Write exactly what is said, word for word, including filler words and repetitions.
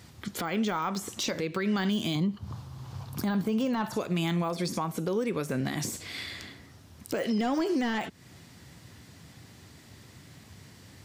find jobs. Sure. They bring money in. And I'm thinking that's what Manuel's responsibility was in this. But knowing that